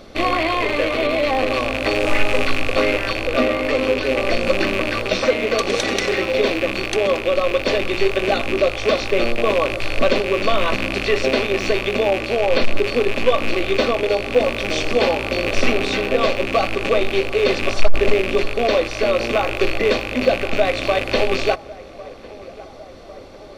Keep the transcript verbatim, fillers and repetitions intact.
But I'ma tell you, living life without trust ain't fun. But who am I to disagree and say you're all wrong? To put it bluntly, you're coming on far too strong. It seems you know about the way it is, but something in your voice sounds like the dip. You got the facts right, almost like